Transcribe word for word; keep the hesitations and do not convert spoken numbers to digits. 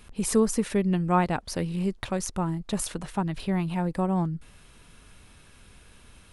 He saw Sir Ferdinand ride up, so he hid close by, just for the fun of hearing how he got on.